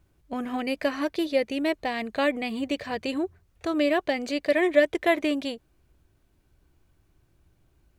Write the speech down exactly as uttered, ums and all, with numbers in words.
उन्होंने कहा कि यदि मैं पैन कार्ड नहीं दिखाती हूँ, तो मेरा पंजीकरण रद्द कर देंगी।